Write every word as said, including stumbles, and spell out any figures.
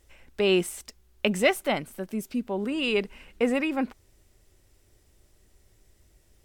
based existence that these people lead, is it even